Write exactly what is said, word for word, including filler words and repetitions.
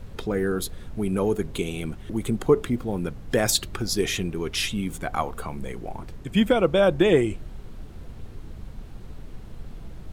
players. We know the game. We can put people in the best position to achieve the outcome they want. If you've had a bad day,